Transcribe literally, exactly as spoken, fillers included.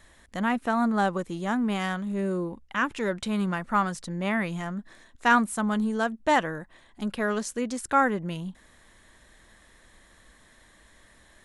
Then I fell in love with a young man who, after obtaining my promise to marry him, found someone he loved better and carelessly discarded me.